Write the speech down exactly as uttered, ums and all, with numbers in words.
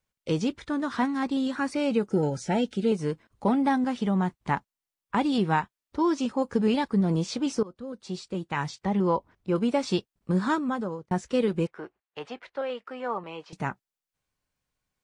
エジプトの反アリー派勢力を抑えきれず、混乱が広まった。アリーは、当時北部イラクの西ビスを統治していたアシュタルを呼び出し、ムハンマドを助けるべく、エジプトへ行くよう命じた。